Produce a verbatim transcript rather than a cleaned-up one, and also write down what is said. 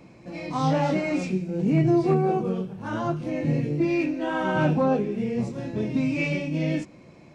All that is in the world, how can it be not what it is when being is?